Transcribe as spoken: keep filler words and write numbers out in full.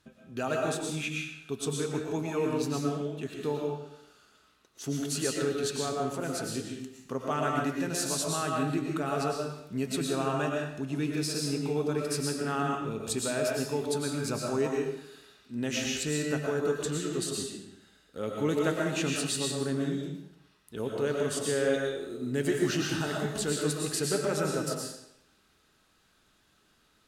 daleko spíš to, co by odpovídalo významu těchto funkcí, a to je tisková konference. Kdy, pro pána, kdy ten svaz má jindy ukázat, něco děláme, podívejte se, někoho tady chceme k nám přivést, někoho chceme víc zapojit, než při takovéto příležitosti. Kolik takových šancí svaz bude mít? Jo, to je prostě nevyužitá jako příležitost k sebeprezentaci.